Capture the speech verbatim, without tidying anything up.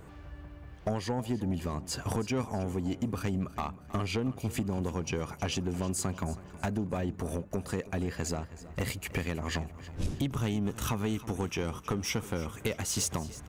En janvier deux mille vingt, Roger a envoyé Ibrahim A, un jeune confident de Roger âgé de vingt-cinq ans, à Dubaï pour rencontrer Ali Reza et récupérer l'argent. Ibrahim travaillait pour Roger comme chauffeur et assistant.